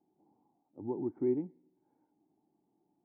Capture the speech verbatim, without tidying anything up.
of what we're creating.